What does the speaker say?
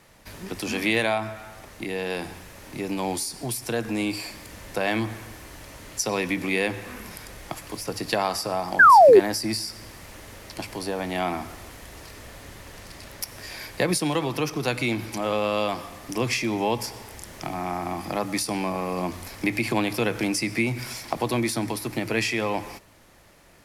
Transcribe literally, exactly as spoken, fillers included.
Pretože viera je jednou z ústredných tém celej Biblie a v podstate ťahá sa od Genesis až po zjavenie Jána. Ja by som robil trošku taký e, dlhší úvod a rád by som e, vypichol niektoré princípy a potom by som postupne prešiel